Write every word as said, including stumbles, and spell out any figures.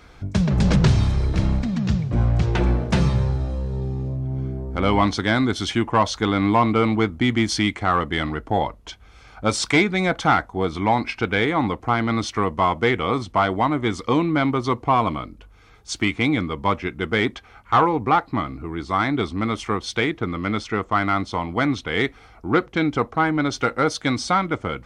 Hello once again, this is Hugh Crossgill in London with B B C Caribbean Report. A scathing attack was launched today on the Prime Minister of Barbados by one of his own members of Parliament. Speaking in the budget debate, Harold Blackman, who resigned as Minister of State in the Ministry of Finance on Wednesday, ripped into Prime Minister Erskine Sandiford